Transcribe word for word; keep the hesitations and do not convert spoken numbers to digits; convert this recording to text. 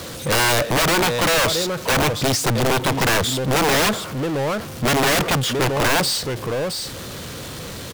É, o Arena Cross é, Arena Cross é uma pista de motocross menor, menor, menor que a do Supercross.